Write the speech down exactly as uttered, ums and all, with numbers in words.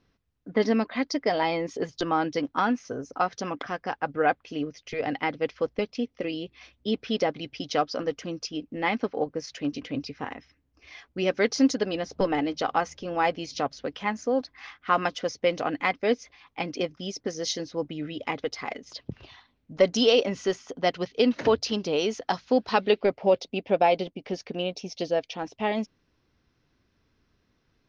The Democratic Alliance is demanding answers after Moqhaka abruptly withdrew an advert for thirty-three E P W P jobs on the twenty-ninth of August twenty twenty-five. We have written to the municipal manager asking why these jobs were cancelled, how much was spent on adverts, and if these positions will be re-advertised. The D A insists that within fourteen days, a full public report be provided because communities deserve transparency.